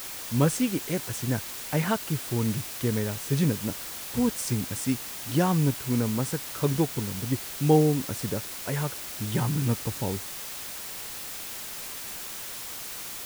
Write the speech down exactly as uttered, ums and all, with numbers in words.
ꯃꯁꯤꯒꯤ ꯑꯦꯞ ꯑꯁꯤꯅ ꯑꯩꯍꯥꯛꯀꯤ ꯐꯣꯟꯒꯤ ꯀꯦꯃꯦꯔꯥ ꯁꯤꯖꯤꯟꯅꯗꯨꯅ ꯄꯣꯠꯁꯤꯡ ꯑꯁꯤ ꯌꯥꯝꯅ ꯊꯨꯅ ꯃꯁꯛ ꯈꯪꯗꯣꯛꯄ ꯉꯝꯕꯒꯤ ꯃꯑꯣꯡ ꯑꯁꯤꯗ ꯑꯩꯍꯥꯛ ꯌꯥꯝꯅ ꯉꯛꯄ ꯐꯥꯎꯏ ꯫